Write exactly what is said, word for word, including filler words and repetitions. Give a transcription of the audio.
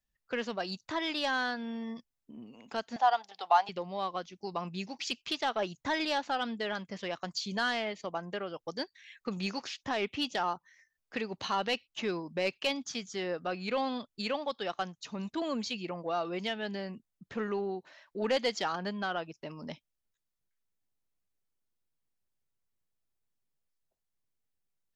그래서 막 이탈리안 같은 사람들도 많이 넘어와 가지고 막 미국식 피자가 이탈리아 사람들한테서 약간 진화해서 만들어졌거든? 그 미국 스타일 피자, 그리고 바베큐, 맥앤치즈, 막 이런, 이런 것도 약간 전통 음식 이런 거야. 왜냐면은 별로 오래되지 않은 나라기 때문에.